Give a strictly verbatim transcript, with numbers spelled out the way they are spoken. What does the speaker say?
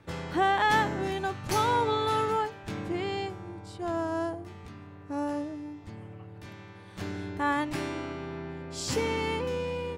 having a Polaroid picture, and she